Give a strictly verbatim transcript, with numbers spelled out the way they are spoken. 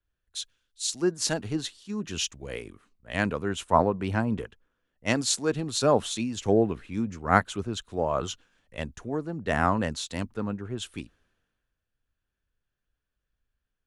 Slid sent his hugest wave, and others followed behind it, and Slid himself seized hold of huge rocks with his claws, and tore them down and stamped them under his feet.